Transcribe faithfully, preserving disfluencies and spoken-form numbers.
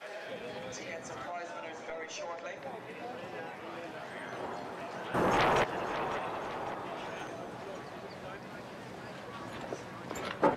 To get some prize winners very shortly.